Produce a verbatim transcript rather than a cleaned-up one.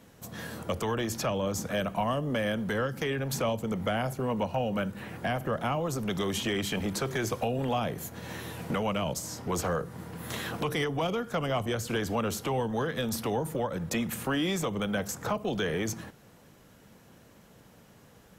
Authorities tell us an armed man barricaded himself in the bathroom of a home, and after hours of negotiation, he took his own life. No one else was hurt. Looking at weather, coming off yesterday's winter storm, we're in store for a deep freeze over the next couple days.